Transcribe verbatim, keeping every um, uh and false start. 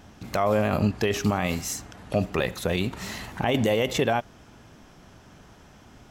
e tal, é um texto mais complexo. Aí a ideia é tirar